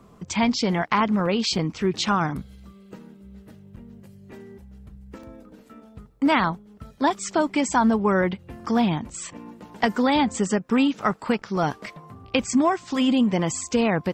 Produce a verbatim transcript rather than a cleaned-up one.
attention or admiration through charm. Now, let's focus on the word glance. A glance is a brief or quick look. It's more fleeting than a stare but